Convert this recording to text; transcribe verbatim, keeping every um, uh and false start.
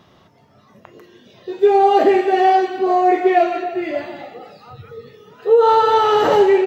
जो हिदायत बोर्ड के बनती है